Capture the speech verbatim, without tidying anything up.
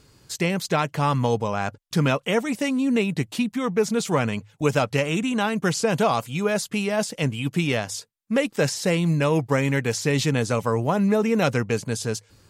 Stamps dot com mobile app to mail everything you need to keep your business running with up to eighty-nine percent off U S P S and U P S. Make the same no-brainer decision as over one million other businesses.